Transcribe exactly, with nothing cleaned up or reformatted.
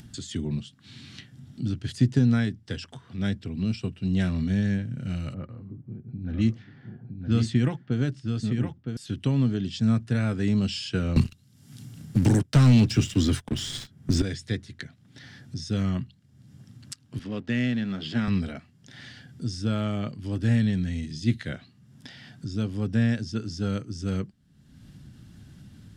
със сигурност. За певците е най-тежко, най-трудно, защото нямаме а, нали, нали, да си рок певец, да си рок певец. Световна величина трябва да имаш а, брутално чувство за вкус, за естетика, за владеене на жанра, за владеене на езика, за, владе... за, за, за